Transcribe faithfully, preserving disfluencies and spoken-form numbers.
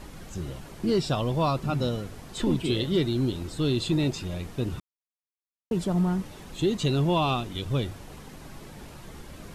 是的，越小的话，它的触觉越灵敏，所以训练起来更好。会教吗？学前的话也会。